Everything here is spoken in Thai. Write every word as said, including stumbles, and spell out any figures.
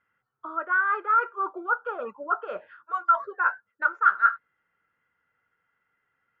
เออ ได้ ๆ เออ กูว่าเก๋ กูว่าเก๋ มึง แล้วคือแบบน้ำสังอะ